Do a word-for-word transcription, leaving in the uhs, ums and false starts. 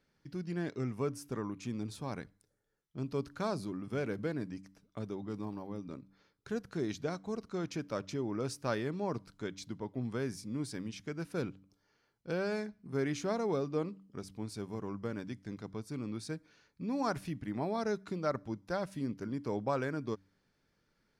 Atitudine îl văd strălucind în soare. În tot cazul, Vere Benedict, adăugă doamna Weldon, cred că ești de acord că cetaceul ăsta e mort, căci, după cum vezi, nu se mișcă de fel. E, verișoară Weldon, răspunse vărul Benedict încăpățânându-se, nu ar fi prima oară când ar putea fi întâlnită o balenă do-